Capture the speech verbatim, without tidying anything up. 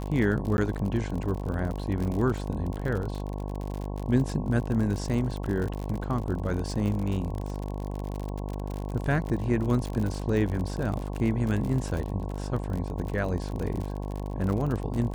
Here, where the conditions were perhaps even worse than in Paris, Vincent met them in the same spirit and conquered by the same means. The fact that he had once been a slave himself gave him an insight into the sufferings of the galley slaves and a wonderful input